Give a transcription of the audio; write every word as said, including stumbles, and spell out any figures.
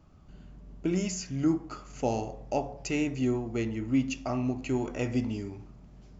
Please Look For Octavio when YOU REACH Ang Mo Kio Avenue